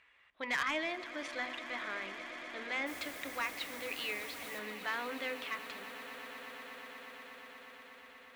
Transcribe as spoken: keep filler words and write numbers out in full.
When the island was left behind, the men took the wax from their ears and unbound their captain.